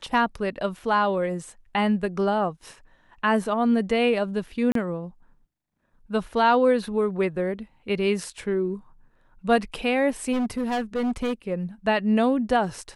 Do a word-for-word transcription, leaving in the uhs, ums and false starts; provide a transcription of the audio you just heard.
chaplet of flowers and the gloves, as on the day of the funeral. The flowers were withered, it is true, but care seemed to have been taken that no dust